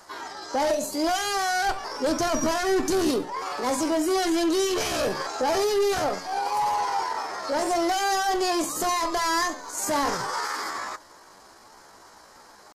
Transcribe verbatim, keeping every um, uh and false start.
Kwa leo ni tofauti na siku zile zingine. Kwa hivyo leo ni saba sana.